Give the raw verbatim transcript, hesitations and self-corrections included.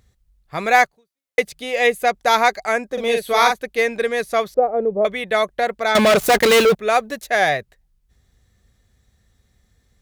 हमरा खुशी अछि कि एहि सप्ताहक अन्तमे स्वास्थ्य केन्द्रमे सबसँ अनुभवी डॉक्टर परामर्शक लेल उपलब्ध छथि।